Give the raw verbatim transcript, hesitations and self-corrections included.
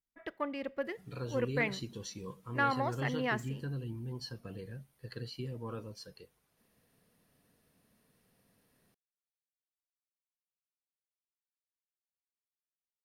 கொண்டிருப்பது ஒரு பெண். நாமோ சன்னியாசி.